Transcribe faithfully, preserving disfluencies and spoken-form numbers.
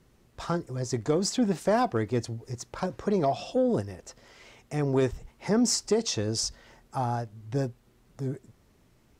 as it goes through the fabric, it's, it's putting a hole in it. And with hem stitches, uh, the, the,